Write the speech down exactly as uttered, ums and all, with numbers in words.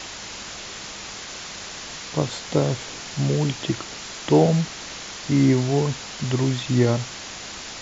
поставь мультик том и его друзья